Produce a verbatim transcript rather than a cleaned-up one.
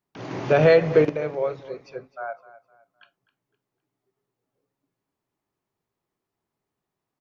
The head builder was Richard Marr.